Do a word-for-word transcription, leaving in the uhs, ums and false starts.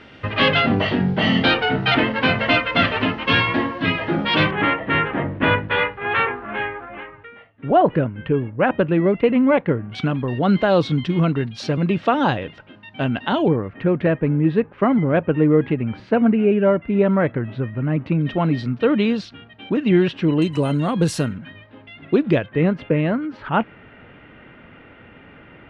Welcome to Rapidly Rotating Records, number one thousand two hundred seventy-five. An hour of toe-tapping music from rapidly rotating seventy-eight R P M records of the nineteen twenties and thirties, with yours truly, Glenn Robison. We've got dance bands, hot